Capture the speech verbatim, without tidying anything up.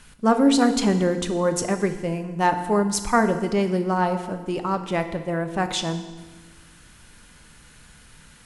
Lovers are tender towards everything that forms part of the daily life of the object of their affection.